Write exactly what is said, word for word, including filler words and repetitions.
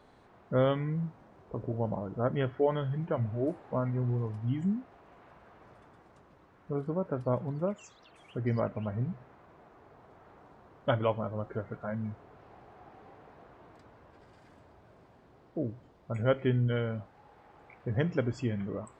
Ähm, dann gucken wir mal. Wir hatten hier vorne hinterm Hof waren irgendwo noch Wiesen. Oder sowas, das war unseres. Da gehen wir einfach mal hin. Nein, wir laufen einfach mal querfeld rein. Oh, man hört den, äh, den Händler bis hierhin sogar.